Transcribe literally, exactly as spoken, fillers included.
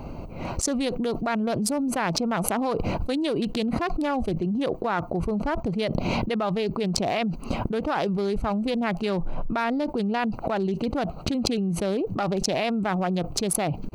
Sự việc được bàn luận rôm rả trên mạng xã hội với nhiều ý kiến khác nhau về tính hiệu quả của phương pháp thực hiện để bảo vệ quyền trẻ em. Đối thoại với phóng viên Hà Kiều, bà Lê Quỳnh Lan, quản lý kỹ thuật chương trình Giới, Bảo vệ trẻ em và Hòa nhập chia sẻ.